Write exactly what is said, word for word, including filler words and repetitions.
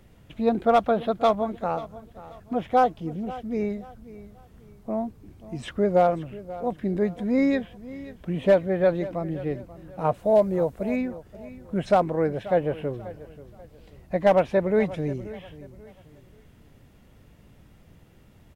Cliente para aparecer tal bancada. Mas cá aqui, não sabia. Pronto, e descuidarmos. Ao fim de oito dias, por isso às vezes já digo para a minha gente, há fome e ao frio, que o São Morroio das Caixas de Saúde. Acaba sempre oito dias.